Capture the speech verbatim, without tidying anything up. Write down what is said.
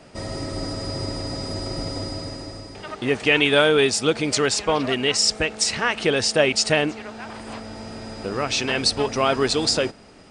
Yevgeny, though, is looking to respond in this spectacular stage ten. The Russian M Sport driver is also